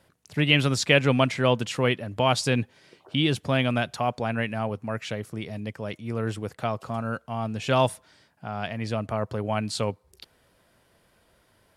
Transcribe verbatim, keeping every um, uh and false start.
Three games on the schedule, Montreal, Detroit, and Boston. He is playing on that top line right now with Mark Scheifele and Nikolai Ehlers with Kyle Connor on the shelf, uh, and he's on power play one. So